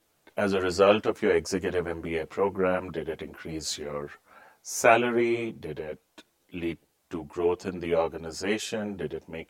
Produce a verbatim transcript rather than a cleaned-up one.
as a result of your executive M B A program? Did it increase your salary? Did it lead to growth in the organization? Did it make